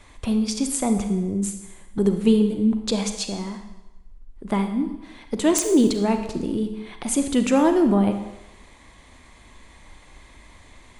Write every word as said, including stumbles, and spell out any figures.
finished his sentence with a vehement gesture. Then, addressing me directly, as if to drive away